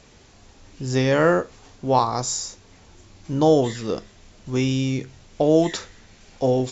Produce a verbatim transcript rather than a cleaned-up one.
There was noise way out of